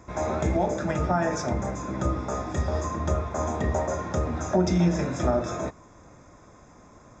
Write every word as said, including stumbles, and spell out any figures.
What can we play it on? What do you think, Flood?